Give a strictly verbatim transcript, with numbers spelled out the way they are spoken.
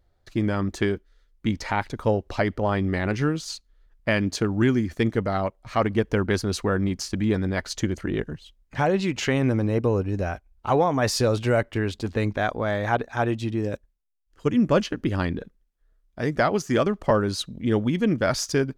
asking them to be tactical pipeline managers and to really think about how to get their business where it needs to be in the next two to three years. How did you train them and able to do that? I want my sales directors to think that way. How, how did you do that? Putting budget behind it. I think that was the other part is, you know, we've invested